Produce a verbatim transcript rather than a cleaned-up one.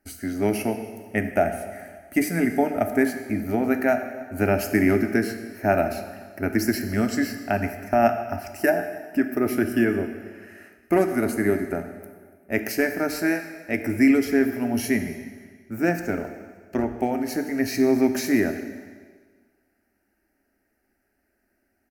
τις δώσω εντάχει. Ποιες είναι λοιπόν αυτές οι δώδεκα δραστηριότητες χαράς? Κρατήστε σημειώσεις, ανοιχτά αυτιά και προσοχή εδώ. Πρώτη δραστηριότητα. Εξέφρασε, εκδήλωσε ευγνωμοσύνη. Δεύτερο. Προπόνησε την αισιοδοξία.